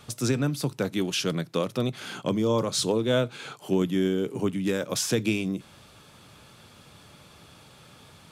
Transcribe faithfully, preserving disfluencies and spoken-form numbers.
Azt azért nem szokták jósörnek tartani, ami arra szolgál, hogy, hogy ugye a szegény